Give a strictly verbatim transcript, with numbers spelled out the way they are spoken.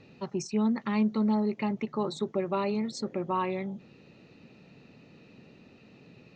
La afición ha entonado el cántico "Super Bayern, Super Bayern".